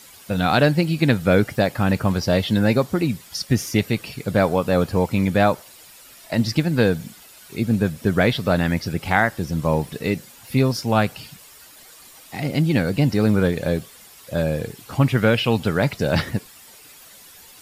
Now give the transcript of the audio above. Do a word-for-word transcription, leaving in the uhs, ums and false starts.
I don't know. I don't think you can evoke that kind of conversation, and they got pretty specific about what they were talking about. And just given the even the, the racial dynamics of the characters involved, it feels like, and, and you know, again, dealing with a, a, a controversial director,